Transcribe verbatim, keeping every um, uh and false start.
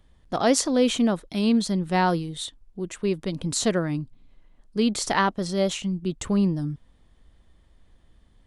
The isolation of aims and values, which we've been considering, leads to opposition between them.